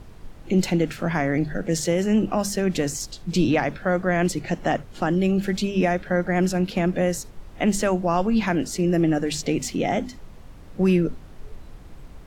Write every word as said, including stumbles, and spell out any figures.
intended for hiring purposes, and also just D E I programs. We cut that funding for D E I programs on campus. And so while we haven't seen them in other states yet, we